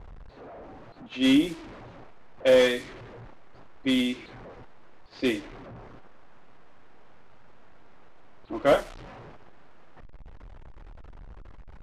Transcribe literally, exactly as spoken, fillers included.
G, A, B, C. Okay?